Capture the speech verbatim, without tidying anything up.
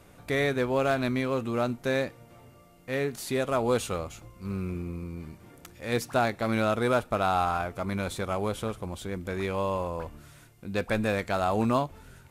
que devora enemigos durante el Sierra Huesos. Mm, esta camino de arriba es para el camino de Sierra Huesos, como siempre digo, depende de cada uno.